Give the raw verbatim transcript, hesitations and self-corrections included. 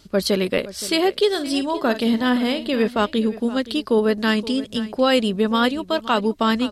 पर चले गए। सेहत की तंजीमों का कहना है कि वफाकी हुकूमत की कोविड नाइन्टीन इंक्वायरी बीमारियों पर काबू पाने